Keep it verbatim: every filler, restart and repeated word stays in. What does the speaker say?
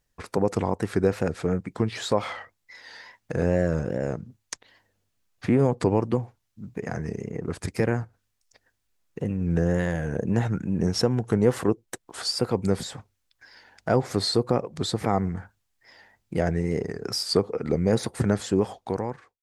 الارتباط العاطفي ده ف- فما بيكونش صح. آه، في نقطة برضه ب- يعني بفتكرها، ان آه، ان احنا الانسان ممكن يفرط في الثقة بنفسه او في الثقة بصفة عامة. يعني الثقة لما يثق في نفسه وياخد قرار،